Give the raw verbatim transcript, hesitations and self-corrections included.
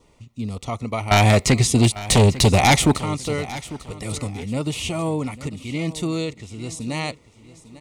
you know, talking about how I had tickets to the to, to the actual concert, but there was going to be another show and I couldn't get into it because of this and that.